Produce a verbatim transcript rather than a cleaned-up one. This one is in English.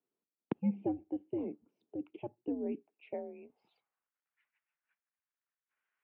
He sent the figs, but kept the ripe cherries.